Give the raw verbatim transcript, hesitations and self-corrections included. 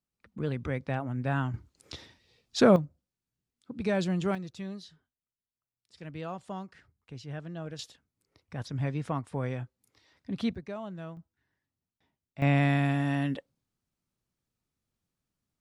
Really break that one down. So, hope you guys are enjoying the tunes. It's going to be all funk, in case you haven't noticed. Got some heavy funk for you. Going to keep it going, though. And